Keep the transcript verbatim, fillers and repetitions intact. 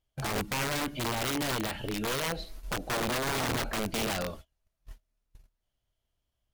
acampaban en la arena de las riberas o colgaban los acantilados.